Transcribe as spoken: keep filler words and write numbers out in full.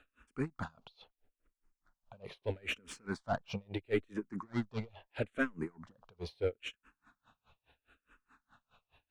Spade, perhaps? An exclamation of satisfaction indicated that the gravedigger had found the object of his search.